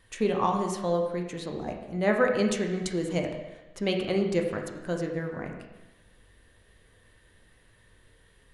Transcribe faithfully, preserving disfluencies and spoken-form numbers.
treated all his fellow creatures alike. It never entered into his head to make any difference because of their rank.